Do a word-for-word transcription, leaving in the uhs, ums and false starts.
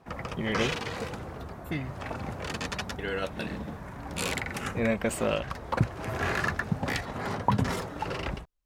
いろいろうんいろいろあったね。えなんかさ